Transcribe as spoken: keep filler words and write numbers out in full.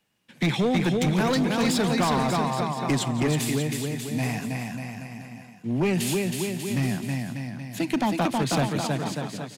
Behold, Behold the dwelling place of God, God is with, with, with man. man. With, with man. man. Think about Think that about for a second. second.